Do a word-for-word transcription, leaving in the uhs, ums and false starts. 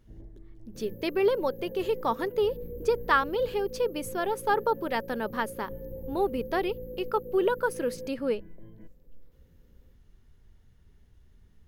ଯେତେବେଳେ ମୋତେ କେହି କହନ୍ତି ଯେ ତାମିଲ ହେଉଛି ବିଶ୍ୱର ସର୍ବପୁରାତନ ଭାଷା, ମୋ ଭିତରେ ଏକ ପୁଲକ ସୃଷ୍ଟି ହୁଏ।